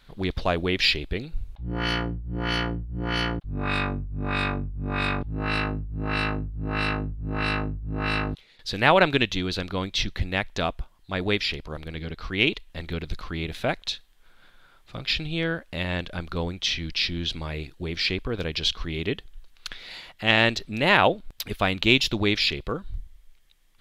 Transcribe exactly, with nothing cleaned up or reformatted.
we apply wave shaping. So now what I'm going to do is I'm going to connect up my wave shaper. I'm going to go to Create and go to the Create Effect function here, and I'm going to choose my wave shaper that I just created. And now, if I engage the wave shaper,